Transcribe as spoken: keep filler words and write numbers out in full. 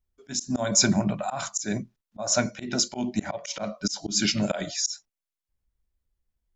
Bis neunzehnhundertachtzehn war Sankt Petersburg die Hauptstadt des Russischen Reichs.